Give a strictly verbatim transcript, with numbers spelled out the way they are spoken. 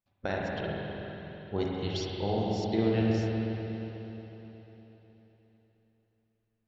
faster with its own students.